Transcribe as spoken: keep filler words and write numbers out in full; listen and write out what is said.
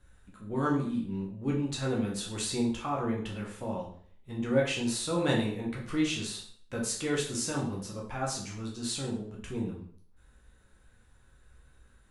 Worm-eaten wooden tenements were seen tottering to their fall, in directions so many and capricious that scarce the semblance of a passage was discernible between them.